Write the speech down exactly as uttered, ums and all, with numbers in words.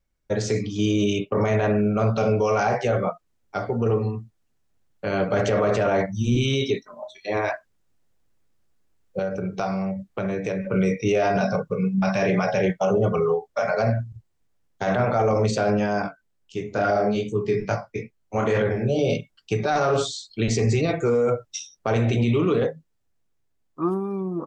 dari segi permainan nonton bola aja, Bang. Aku belum eh, baca-baca lagi gitu, maksudnya eh, tentang penelitian-penelitian ataupun materi-materi barunya belum. Karena kan kadang kalau misalnya kita ngikutin taktik modern ini, kita harus lisensinya ke paling tinggi dulu ya. Hmm,